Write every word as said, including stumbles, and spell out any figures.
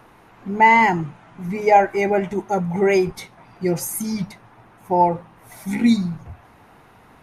Ma'am, we are able to upgrade your seat for free.